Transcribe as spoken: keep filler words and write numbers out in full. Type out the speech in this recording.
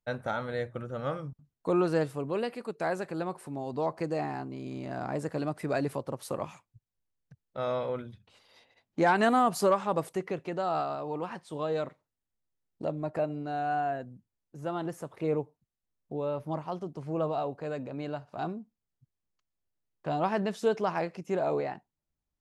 انت عامل ايه؟ كله تمام. كله زي الفل. بقول لك ايه، كنت عايز اكلمك في موضوع كده، يعني آه، عايز اكلمك فيه بقالي فترة بصراحة. اه، قول لي. يعني انا بصراحة بفتكر كده، والواحد صغير لما كان آه، الزمن لسه بخيره، وفي مرحلة الطفولة بقى وكده الجميلة، فاهم؟ كان الواحد نفسه يطلع حاجات كتير قوي يعني.